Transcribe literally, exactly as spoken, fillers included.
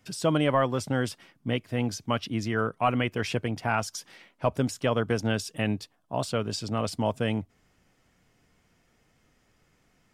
to so many of our listeners, make things much easier, automate their shipping tasks, help them scale their business. And also, this is not a small thing,